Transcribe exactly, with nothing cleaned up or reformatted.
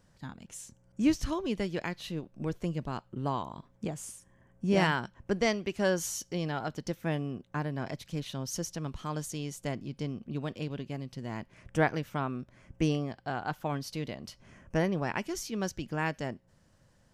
economics. You told me that you actually were thinking about law. Yes. Yeah. yeah. But then because, you know, of the different, I don't know, educational system and policies that you didn't, you weren't able to get into that directly from being a, a foreign student. But anyway, I guess you must be glad that